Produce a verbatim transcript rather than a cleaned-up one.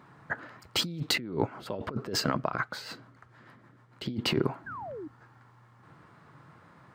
T two, so I'll put this in a box. T two.